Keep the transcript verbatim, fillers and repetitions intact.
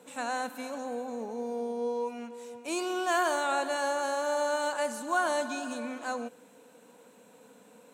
حافظون إلا على أزواجهم أو